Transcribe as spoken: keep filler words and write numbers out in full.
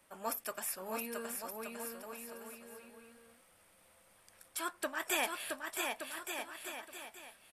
持つとかそういうそういうそういうちょっと待てちょっと待てちょっと待て